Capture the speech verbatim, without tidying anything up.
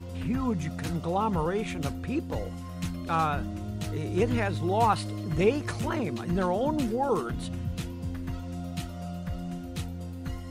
huge conglomeration of people. Uh, it has lost, they claim, in their own words,